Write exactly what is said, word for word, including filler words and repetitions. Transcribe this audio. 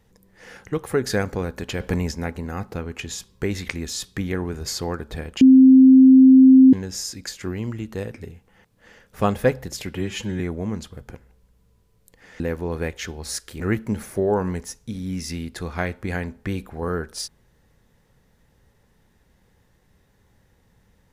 Look, for example, at the Japanese naginata, which is basically a spear with a sword attached, and is extremely deadly. Fun fact, it's traditionally a woman's weapon. Level of actual skill. In written form, it's easy to hide behind big words.